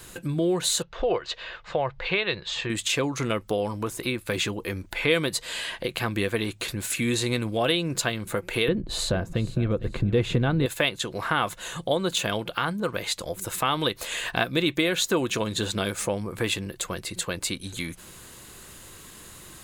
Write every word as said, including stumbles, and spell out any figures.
more support for parents whose children are born with a visual impairment. It can be a very confusing and worrying time for parents, uh, thinking about the condition and the effect it will have on the child and the rest of the family. Uh, Mary Bairstow joins us now from Vision twenty twenty U.